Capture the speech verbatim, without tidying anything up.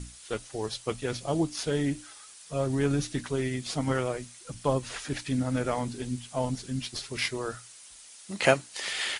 set forth. But yes, I would say uh, realistically somewhere like above fifteen hundred ounce, inch, ounce inches for sure. Okay.